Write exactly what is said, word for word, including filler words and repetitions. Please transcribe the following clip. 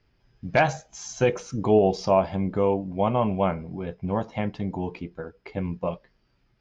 Best's sixth goal saw him go one-on-one with Northampton goalkeeper Kim Book.